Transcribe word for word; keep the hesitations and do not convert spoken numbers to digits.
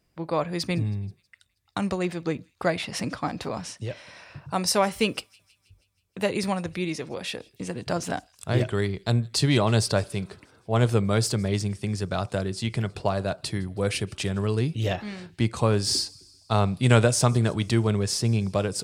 well, God, who's been mm. unbelievably gracious and kind to us. Yeah. Um. So I think that is one of the beauties of worship, is that it does that. I yep. agree. And to be honest, I think one of the most amazing things about that is you can apply that to worship generally. Yeah. Mm. Because, um, you know, that's something that we do when we're singing, but it's